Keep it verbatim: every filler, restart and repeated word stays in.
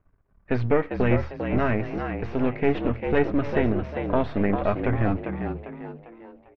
His birthplace, Nice, is the location of Place Maecenas, also named after him.